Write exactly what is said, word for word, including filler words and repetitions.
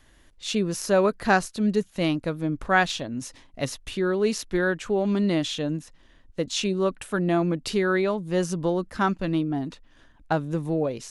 She was so accustomed to think of impressions as purely spiritual monitions that she looked for no material, visible accompaniment of the voice.